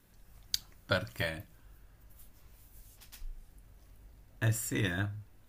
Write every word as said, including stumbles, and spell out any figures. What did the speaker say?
Perché? Eh sì, eh.